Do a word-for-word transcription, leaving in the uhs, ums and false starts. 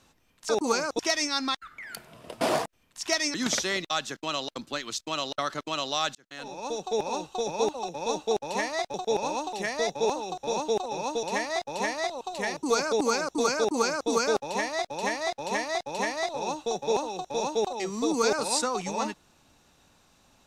So uh, getting on my... It's getting... Are you saying logic want a complaint with one a lark want a logic man? Oh, oh, oh, oh, okay, okay, okay, okay, okay, well, well, well, well, well, okay, okay, okay, okay, well, so you want to...